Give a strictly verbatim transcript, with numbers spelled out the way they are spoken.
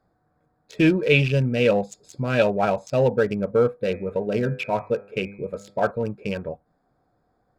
Two Asian males smile while celebrating a birthday with a layered chocolate cake with a sparkling candle.